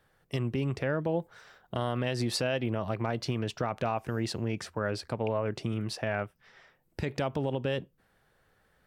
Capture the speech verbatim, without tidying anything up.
in being terrible. Um, as you said, you know, like my team has dropped off in recent weeks, whereas a couple of other teams have picked up a little bit.